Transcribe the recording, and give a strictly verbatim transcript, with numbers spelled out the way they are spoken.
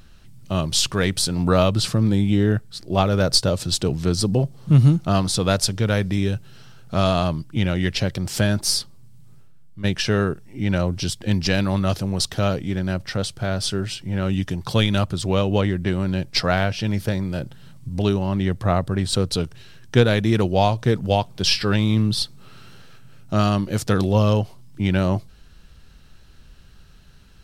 um, scrapes and rubs from the year. A lot of that stuff is still visible. Mm-hmm. Um, so that's a good idea. Um, you know, you're checking fence. Make sure, you know, just in general, nothing was cut. You didn't have trespassers. You know, you can clean up as well while you're doing it. Trash, anything that blew onto your property. So it's a good idea to walk it, walk the streams um, if they're low, you know.